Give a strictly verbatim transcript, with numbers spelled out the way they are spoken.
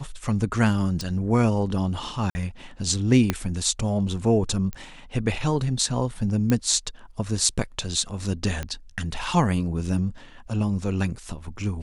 from the ground and whirled on high as a leaf in the storms of autumn, he beheld himself in the midst of the spectres of the dead, and hurrying with them along the length of gloom.